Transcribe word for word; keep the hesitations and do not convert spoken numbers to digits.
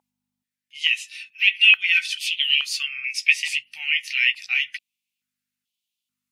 Yes. Right now we have to figure out some specific points like I P.